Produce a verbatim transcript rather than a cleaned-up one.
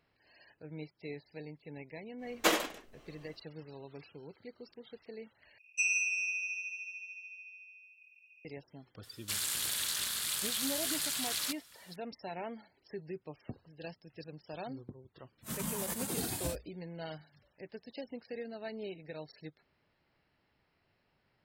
вместе с Валентиной Ганиной. Передача вызвала большой отклик у слушателей. Интересно. Спасибо. Международный шахматист Жамсаран Цыдыпов. Здравствуйте, Жамсаран. Доброе утро. Хотим отметить, что именно этот участник соревнований играл вслепую.